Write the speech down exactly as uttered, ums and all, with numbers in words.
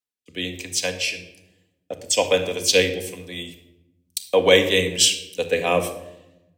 to be in contention at the top end of the table from the away games that they have.